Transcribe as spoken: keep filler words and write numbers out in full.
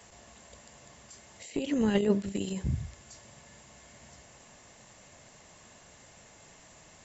фильмы о любви